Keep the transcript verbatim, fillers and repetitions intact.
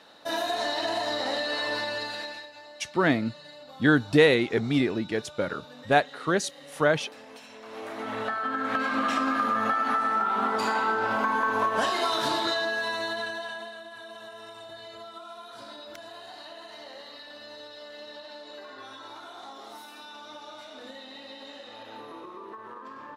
Spring, your day immediately gets better. That crisp, fresh